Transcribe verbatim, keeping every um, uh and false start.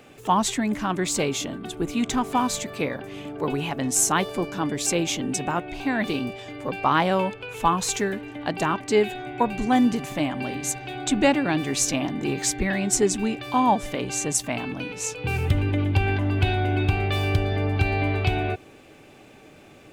Fostering Conversations with Utah Foster Care, where we have insightful conversations about parenting for bio, foster, adoptive, or blended families to better understand the experiences we all face as families.